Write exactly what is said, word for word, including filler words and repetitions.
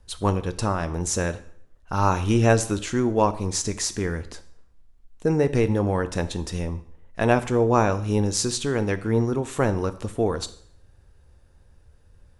one at a time and said, "Ah, he has the true walking stick spirit." Then they paid no more attention to him, and after a while he and his sister and their green little friend left the forest.